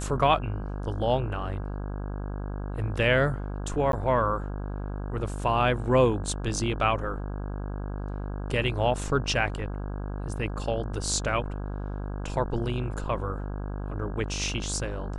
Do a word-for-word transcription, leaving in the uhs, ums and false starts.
forgotten the Long Nine, and there, to our horror, were the five rogues busy about her, getting off her jacket, as they called the stout tarpaulin cover under which she sailed.